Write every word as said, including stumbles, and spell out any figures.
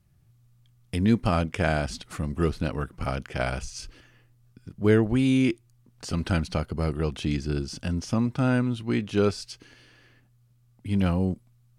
a new podcast from Growth Network Podcasts, where we sometimes talk about grilled cheeses and sometimes we just, you know,